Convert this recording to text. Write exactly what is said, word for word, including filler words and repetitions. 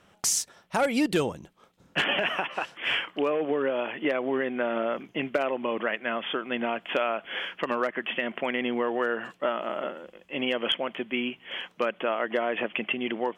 How are you doing? Well, we're uh, yeah, we're in uh, in battle mode right now. Certainly not uh, from a record standpoint anywhere where uh, any of us want to be. But uh, our guys have continued to work